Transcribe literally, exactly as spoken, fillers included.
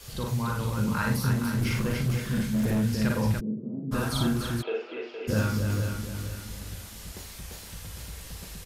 doch mal noch im Einzelnen besprechen. Denn ich habe auch dazu, ähm,